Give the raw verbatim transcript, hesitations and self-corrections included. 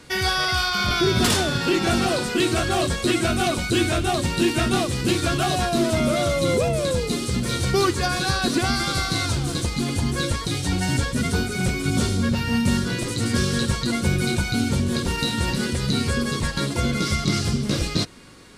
Bríganos, bríganos, bríganos, bríganos, bríganos, bríganos. ¡Muchas gracias!